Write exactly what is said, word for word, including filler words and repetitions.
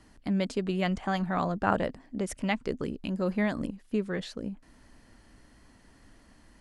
and Mitya began telling her all about it, disconnectedly, incoherently, feverishly.